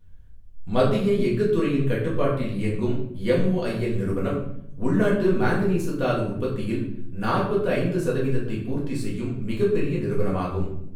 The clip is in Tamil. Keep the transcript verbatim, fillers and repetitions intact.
மத்திய எஃகுத் துறையின் கட்டுப்பாட்டில் இயங்கும் எம்ஓஐஎல் நிறுவனம், உள்நாட்டு மாங்கனீசு தாது உற்பத்தியில் நாற்பத்து ஐந்து சதவீதத்தை பூர்த்தி செய்யும் மிகப்பெரிய நிறுவனமாகும்.